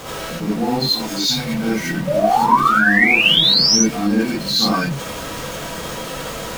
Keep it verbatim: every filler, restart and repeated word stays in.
The walls of the second bedroom were floated in the water, with a livid side.